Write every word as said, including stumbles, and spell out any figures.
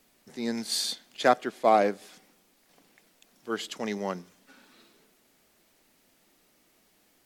Corinthians chapter five, verse twenty-one.